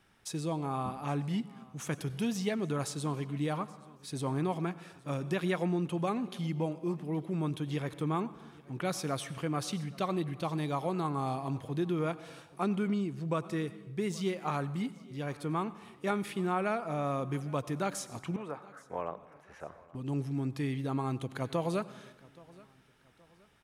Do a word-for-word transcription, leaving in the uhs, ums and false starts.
Saison à, à Albi, vous faites deuxième de la saison régulière, saison énorme, hein. euh, derrière Montauban, qui, bon, eux, pour le coup, montent directement. Donc là, c'est la suprématie du Tarn et du Tarn-et-Garonne en, en Pro D deux. Hein. En demi, vous battez Béziers à Albi, directement. Et en finale, euh, ben, vous battez Dax à Toulouse. Voilà, c'est ça. Bon, donc vous montez évidemment en top quatorze.